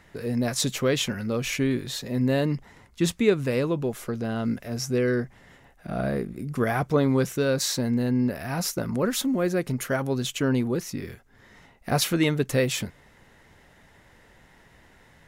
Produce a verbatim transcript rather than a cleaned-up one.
in that situation or in those shoes, and then just be available for them as they're uh, grappling with this, and then ask them, what are some ways I can travel this journey with you? Ask for the invitation.